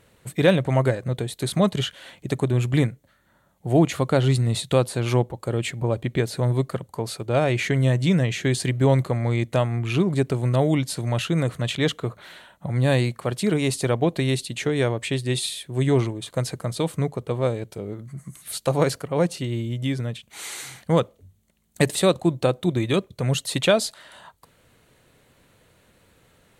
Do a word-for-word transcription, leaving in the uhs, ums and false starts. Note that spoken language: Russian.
И реально помогает. Ну, то есть ты смотришь и такой думаешь, блин, у чувака жизненная ситуация жопа, короче, была пипец, и он выкарабкался, да, еще не один, а еще и с ребенком, и там жил где-то на улице, в машинах, в ночлежках. А у меня и квартира есть, и работа есть, и что я вообще здесь выеживаюсь? В конце концов, ну-ка, давай, это, вставай с кровати и иди, значит. Вот. Это все откуда-то оттуда идет, потому что сейчас